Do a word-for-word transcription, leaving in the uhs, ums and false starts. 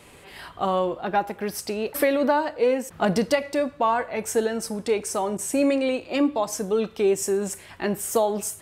Uh, Agatha Christie. Feluda is a detective par excellence who takes on seemingly impossible cases and solves